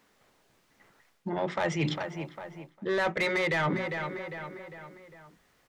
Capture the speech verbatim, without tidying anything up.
No, fácil, fácil, fácil. La primera,